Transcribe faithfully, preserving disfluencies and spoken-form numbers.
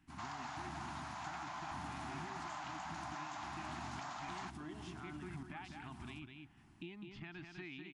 Insurance Company in Tennessee.